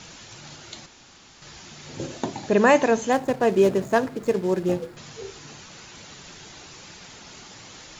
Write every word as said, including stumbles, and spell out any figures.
Прямая трансляция победы в Санкт-Петербурге.